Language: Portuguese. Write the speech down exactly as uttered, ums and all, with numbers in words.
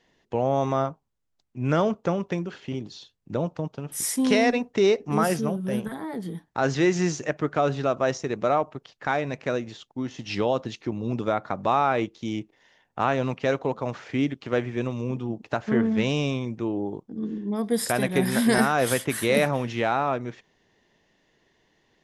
diploma, não estão tendo filhos. Não estão tendo filhos. Querem Sim, ter, mas isso não é têm. verdade. Às vezes é por causa de lavagem cerebral, porque cai naquele discurso idiota de que o mundo vai acabar e que, ah, eu não quero colocar um filho que vai viver no mundo que tá Hum, fervendo. uma Cai besteira. naquele, ah, vai ter guerra mundial, e meu filho